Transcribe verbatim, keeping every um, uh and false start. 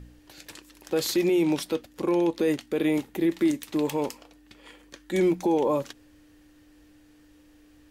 tai sinimustat Pro Taperin gripit tuohon Kymkoa